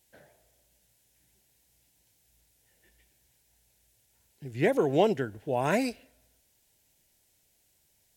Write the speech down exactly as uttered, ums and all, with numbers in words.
Have you ever wondered why?